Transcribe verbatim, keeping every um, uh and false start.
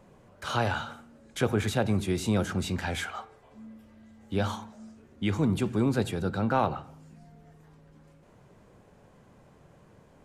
他呀，这回是下定决心要重新开始了。也好，以后你就不用再觉得尴尬了。